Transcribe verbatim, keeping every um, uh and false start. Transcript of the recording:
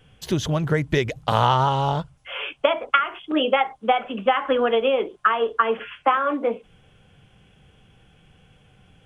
To us one great big ah. That's actually that. That's exactly what it is. I I found this